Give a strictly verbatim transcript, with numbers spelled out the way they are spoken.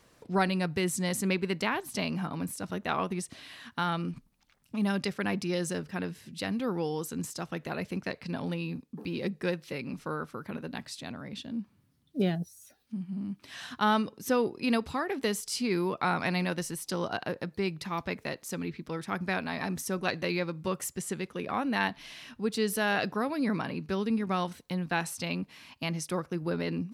running a business and maybe the dad staying home and stuff like that. All these, um, you know, different ideas of kind of gender roles and stuff like that. I think that can only be a good thing for, for kind of the next generation. Yes. Mm-hmm. Um, so, you know, part of this too, um, and I know this is still a, a big topic that so many people are talking about, and I, I'm so glad that you have a book specifically on that, which is uh, growing your money, building your wealth, investing, and historically women